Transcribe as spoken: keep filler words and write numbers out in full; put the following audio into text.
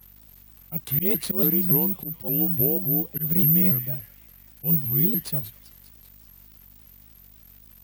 ответил ребенку полубогу Эвримеда. Он вылетел.